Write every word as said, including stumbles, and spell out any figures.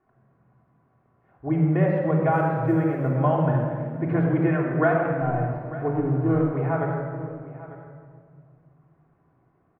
We miss what God is doing in the moment because we didn't recognize what He was doing. We have a